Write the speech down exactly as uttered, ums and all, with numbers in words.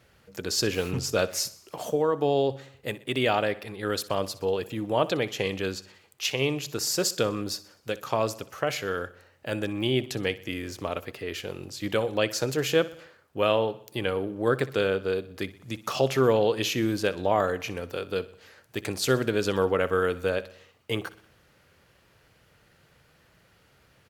the decisions. That's horrible and idiotic and irresponsible. If you want to make changes, change the systems that cause the pressure and the need to make these modifications. You don't like censorship? Well, you know, work at the the the, the cultural issues at large, you know, the the, the conservatism or whatever that inc-